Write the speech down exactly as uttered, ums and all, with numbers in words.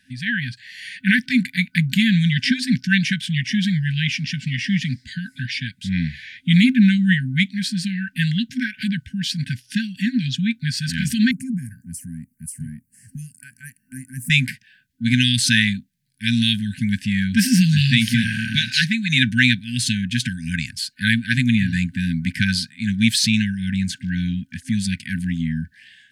these areas. And I think, again, when you're choosing friendships and you're choosing relationships and you're choosing partnerships, mm. you need to know where your weaknesses are and look for that other person to fill in those weaknesses because yeah. they'll make you better. That's right. That's right. Well, I, I, I think we can all say, I love working with you. This is a love Thank you. But I think we need to bring up also just our audience. And I, I think we need to thank them because, you know, we've seen our audience grow. It feels like every year.